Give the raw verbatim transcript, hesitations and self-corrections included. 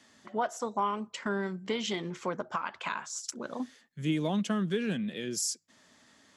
What's the long-term vision for the podcast, Will? The long-term vision is